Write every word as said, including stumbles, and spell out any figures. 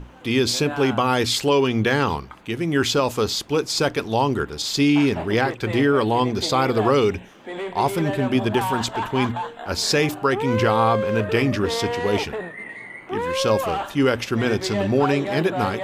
D is simply by slowing down, giving yourself a split second longer to see and react to deer along the side of the road often can be the difference between a safe braking job and a dangerous situation. Give yourself a few extra minutes in the morning and at night